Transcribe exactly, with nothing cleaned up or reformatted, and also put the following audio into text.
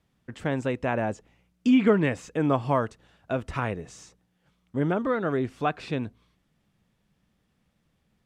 Translate that as eagerness in the heart of Titus. Remember in a reflection